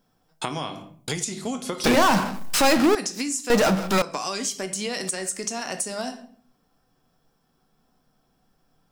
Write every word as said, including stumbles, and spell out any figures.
Hammer. Richtig gut, wirklich. Ja, voll gut. Wie ist es bei, bei, bei euch, bei dir in Salzgitter? Erzähl mal.